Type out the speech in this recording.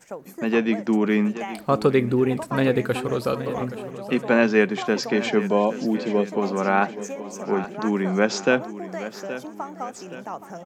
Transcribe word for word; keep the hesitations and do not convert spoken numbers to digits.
negyedik Durint. Hatodik Durint, negyedik a sorozatban. Éppen ezért is lesz később a úgy hivatkozva rá, hogy Durin veszte.